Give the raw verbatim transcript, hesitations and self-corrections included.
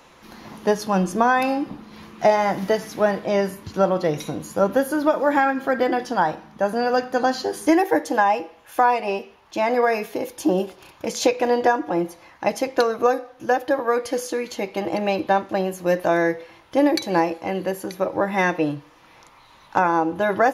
This one's mine, and this one is little Jason's. So this is what we're having for dinner tonight. Doesn't it look delicious? Dinner for tonight, Friday, January fifteenth, is chicken and dumplings. I took the leftover rotisserie chicken and made dumplings with our dinner tonight, and this is what we're having. Um, the rest